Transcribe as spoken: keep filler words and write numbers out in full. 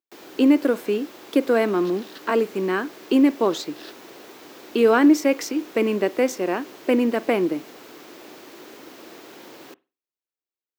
Είναι τροφή και το αίμα μου, αληθινά, είναι πόσοι. Ιωάννης έξι, πενήντα τέσσερα, πενήντα πέντε.